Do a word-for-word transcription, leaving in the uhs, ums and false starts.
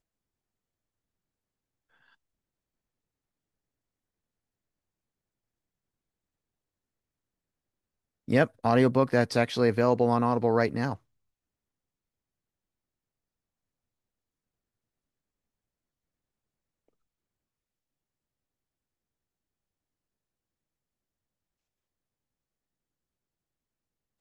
Yep, audiobook that's actually available on Audible right now.